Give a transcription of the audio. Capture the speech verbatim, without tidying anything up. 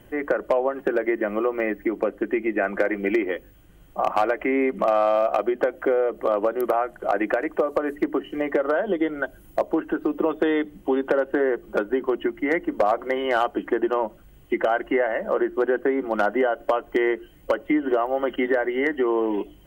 करपावन से लगे जंगलों में इसकी उपस्थिति की जानकारी मिली है। हालांकि अभी तक वन विभाग आधिकारिक तौर पर इसकी पुष्टि नहीं कर रहा है, लेकिन अपुष्ट सूत्रों से पूरी तरह से तस्दीक हो चुकी है कि बाघ ने ही यहाँ पिछले दिनों शिकार किया है और इस वजह से ही मुनादी आसपास के पच्चीस गांवों में की जा रही है, जो